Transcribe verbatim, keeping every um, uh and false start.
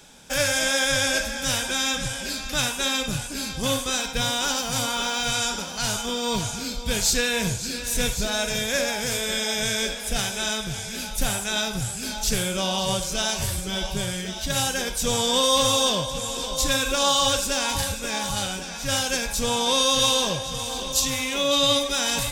منم منم اومدم امو بشه سفر تنم تنم چرا زخم پیکر تو چرا زخم حنجر تو چی اومد